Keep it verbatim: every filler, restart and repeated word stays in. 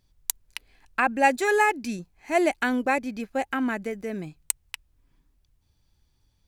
Abladzo la ɖi hele aŋgbaɖiɖi ƒe amadede me.